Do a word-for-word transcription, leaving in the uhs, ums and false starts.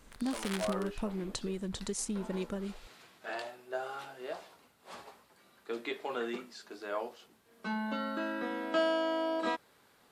Nothing is more repugnant to me than to deceive anybody. And, uh, yeah. Go get one of these, because they're awesome.